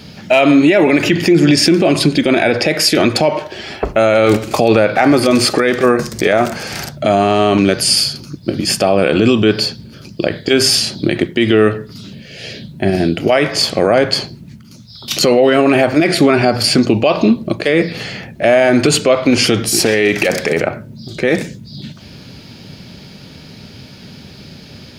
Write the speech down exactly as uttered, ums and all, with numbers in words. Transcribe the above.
Um, yeah, we're going to keep things really simple. I'm simply going to add a text here on top, uh, call that Amazon scraper. Yeah, um, let's maybe style it a little bit like this, make it bigger and white. All right. So what we want to have next, we want to have a simple button. Okay, and this button should say get data. Okay.